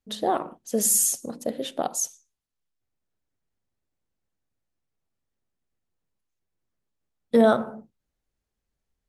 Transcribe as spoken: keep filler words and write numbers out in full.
ja, das macht sehr viel Spaß. Ja.